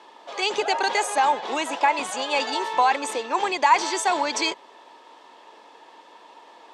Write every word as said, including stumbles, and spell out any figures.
Tem que ter proteção. Use camisinha e informe-se em uma unidade de saúde